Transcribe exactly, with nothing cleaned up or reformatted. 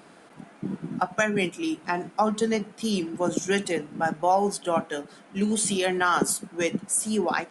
Apparently, an alternate theme was written by Ball's daughter Lucy Arnaz with C Y